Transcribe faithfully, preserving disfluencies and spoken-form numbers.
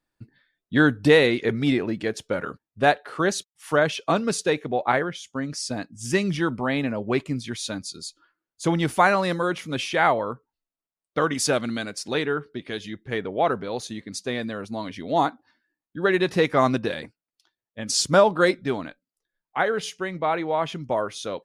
your day immediately gets better. That crisp, fresh, unmistakable Irish Spring scent zings your brain and awakens your senses. So when you finally emerge from the shower, thirty-seven minutes later, because you pay the water bill so you can stay in there as long as you want, you're ready to take on the day and smell great doing it. Irish Spring Body Wash and Bar Soap.